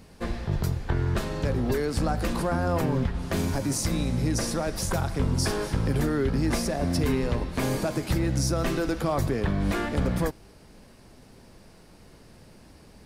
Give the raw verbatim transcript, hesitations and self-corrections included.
that he wears like a crown. Have you seen his striped stockings and heard his sad tale about the kids under the carpet and the purple